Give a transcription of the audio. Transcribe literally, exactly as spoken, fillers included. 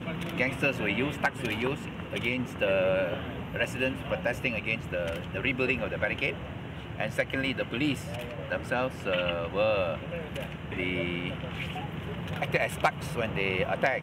Gangsters were used, thugs were used against the residents protesting against the, the rebuilding of the barricade. And secondly, the police themselves uh, were the acted as thugs when they attacked.